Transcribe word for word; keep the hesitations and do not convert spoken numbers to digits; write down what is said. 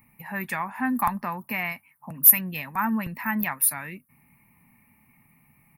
去咗香港島嘅洪聖爺灣泳灘游水